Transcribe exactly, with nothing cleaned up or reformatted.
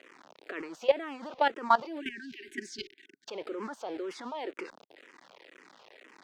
கடைசியா நான் எதிர்பார்த்த மாதிரி ஒரு இடம் கிடைச்சிருச்சு. எனக்கு ரொம்ப சந்தோஷமா இருக்கு.